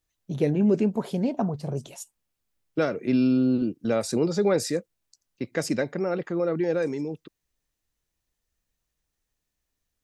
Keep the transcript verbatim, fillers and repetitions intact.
y que al mismo tiempo genera mucha riqueza. Claro, y la segunda secuencia, que es casi tan carnavalesca como la primera, de mí me gustó